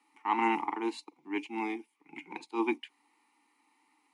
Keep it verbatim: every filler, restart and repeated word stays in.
prominent artist originally, Fringe Still Victorious.